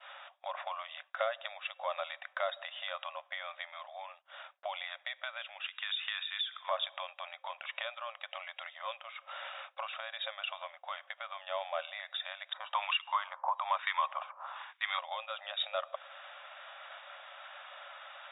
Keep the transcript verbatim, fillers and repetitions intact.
Μορφολογικά και μουσικοαναλυτικά στοιχεία των οποίων δημιουργούν πολυεπίπεδες μουσικές σχέσεις βάσει των τονικών τους κέντρων και των λειτουργιών τους, προσφέρει σε μεσοδομικό επίπεδο μια ομαλή εξέλιξη στο μουσικό υλικό του μαθήματος, δημιουργώντας μια συναρπαστική